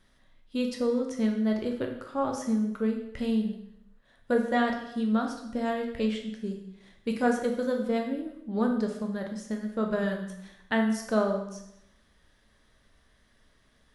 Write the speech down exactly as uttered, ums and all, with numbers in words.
He told him that it would cause him great pain, but that he must bear it patiently, because it was a very wonderful medicine for burns and scalds.